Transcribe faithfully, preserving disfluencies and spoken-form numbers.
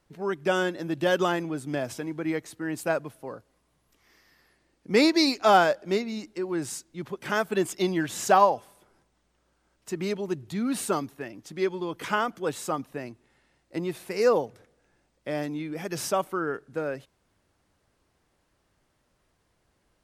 work done and the deadline was missed. Anybody experienced that before? Maybe, uh, maybe it was you put confidence in yourself to be able to do something, to be able to accomplish something, and you failed, and you had to suffer the